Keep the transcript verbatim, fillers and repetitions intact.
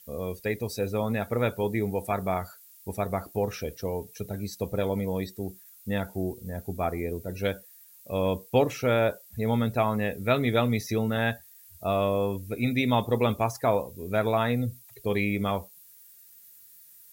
v tejto sezóne a prvé pódium vo farbách, vo farbách Porsche, čo, čo takisto prelomilo istú nejakú, nejakú bariéru. Takže Porsche je momentálne veľmi, veľmi silné. V Indii mal problém Pascal Wehrlein, ktorý mal